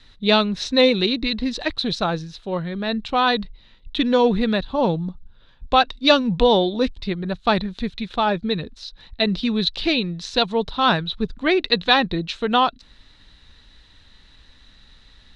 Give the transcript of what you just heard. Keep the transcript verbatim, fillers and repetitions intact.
Young Snaily did his exercises for him, and tried to know him at home, but young Bull licked him in a fight of fifty-five minutes, and he was caned several times with great advantage for not